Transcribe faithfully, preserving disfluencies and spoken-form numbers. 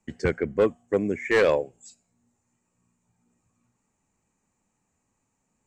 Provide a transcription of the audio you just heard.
He took a book from the shelves.